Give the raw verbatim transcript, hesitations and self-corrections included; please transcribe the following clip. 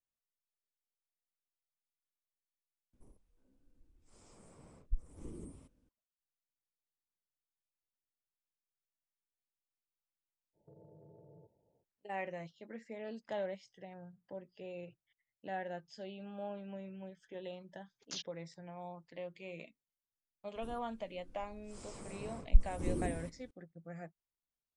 La verdad es que prefiero el calor extremo porque la verdad soy muy, muy, muy friolenta y por eso no creo que, no creo que aguantaría tanto frío. En cambio, calor sí, porque pues